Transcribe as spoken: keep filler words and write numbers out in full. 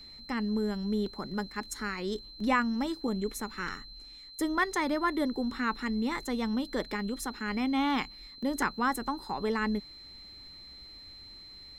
การเมืองมีผลบังคับใช้ยังไม่ควรยุบสภาจึงมั่นใจได้ว่าเดือนกุมภาพันธ์เนี้ยจะยังไม่เกิดการยุบสภาแน่ๆเนื่องจากว่าจะต้องขอเวลาหนึ่ง